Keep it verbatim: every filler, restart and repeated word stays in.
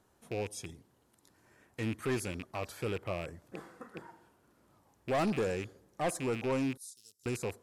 forty, in prison at Philippi. One day, as we were going to the place of